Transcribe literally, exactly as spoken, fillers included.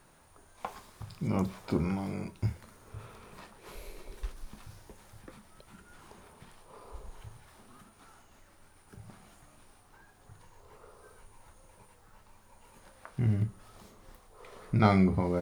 Nocturno. नंग हो गए।